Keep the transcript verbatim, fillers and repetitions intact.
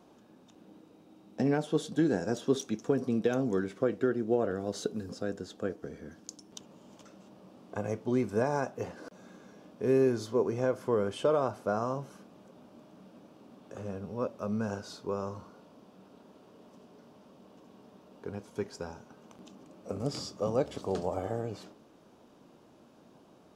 And you're not supposed to do that. That's supposed to be pointing downward. There's probably dirty water all sitting inside this pipe right here. And I believe that is what we have for a shutoff valve. And what a mess. Well, gonna have to fix that. And this electrical wire is